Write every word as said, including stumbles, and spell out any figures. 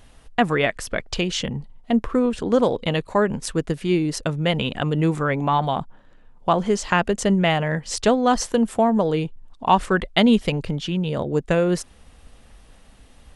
every expectation and proved little in accordance with the views of many a maneuvering mama, while his habits and manner, still less than formerly, offered anything congenial with those